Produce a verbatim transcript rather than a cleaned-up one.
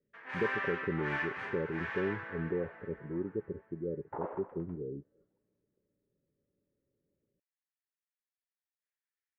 Dopo qualche mese, Sherrington andò a Strasburgo per studiare proprio con Weiss.